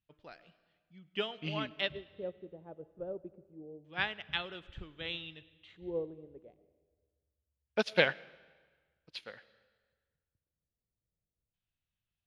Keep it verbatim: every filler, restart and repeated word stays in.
play. You don't mm-hmm. want Evan Chelsea to have a spell because you will run out of terrain too early in the game. That's fair. That's fair.